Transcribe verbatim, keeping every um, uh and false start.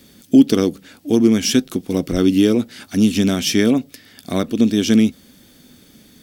útorok urobíme všetko podľa pravidiel a nič nenašiel, ale potom tie ženy